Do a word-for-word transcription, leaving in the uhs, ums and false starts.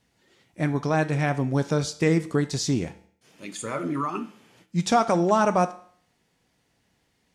And we're glad to have him with us. Dave, great to see you. Thanks for having me, Ron. You talk a lot about